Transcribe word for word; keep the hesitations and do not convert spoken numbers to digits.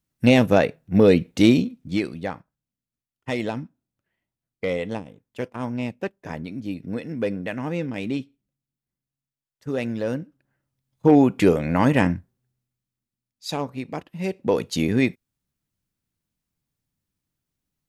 Nghe vậy, Mười Trí dịu giọng. Hay lắm. Kể lại cho tao nghe tất cả những gì Nguyễn Bình đã nói với mày đi. Thưa anh lớn, khu trưởng nói rằng sau khi bắt hết bộ chỉ huy